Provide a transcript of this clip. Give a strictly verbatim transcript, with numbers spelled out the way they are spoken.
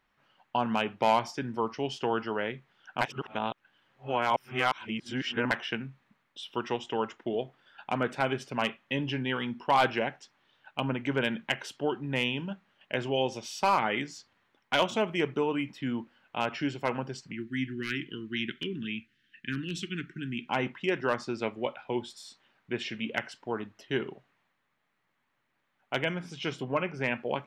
on my Boston virtual storage array. Well, yeah, action virtual storage pool. I'm going to tie this to my engineering project. I'm going to give it an export name as well as a size. I also have the ability to uh, choose if I want this to be read-write or read-only. And I'm also going to put in the I P addresses of what hosts this should be exported to. Again, this is just one example. I